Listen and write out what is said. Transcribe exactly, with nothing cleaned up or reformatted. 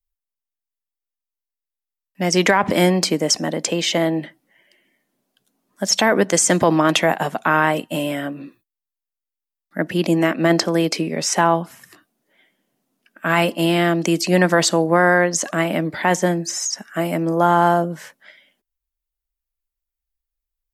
And as you drop into this meditation, let's start with the simple mantra of I am. Repeating that mentally to yourself. I am these universal words. I am presence. I am love.